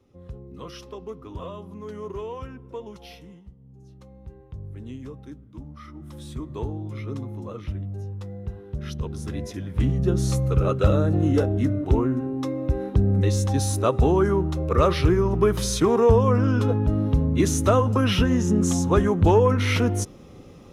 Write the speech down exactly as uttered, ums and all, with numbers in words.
Но чтобы главную роль получить, в нее ты душу всю должен вложить, чтоб зритель, видя страдания и боль, вместе с тобою прожил бы всю роль и стал бы жизнь свою больше